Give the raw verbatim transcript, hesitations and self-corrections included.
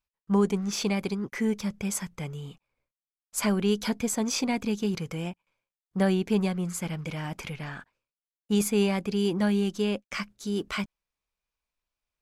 모든 신하들은 그 곁에 섰더니 사울이 곁에 선 신하들에게 이르되 너희 베냐민 사람들아 들으라. 이새의 아들이 너희에게 각기 밭